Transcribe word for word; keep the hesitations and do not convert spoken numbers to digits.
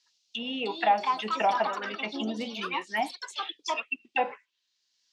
E o prazo de troca dela ali é quinze dias, né.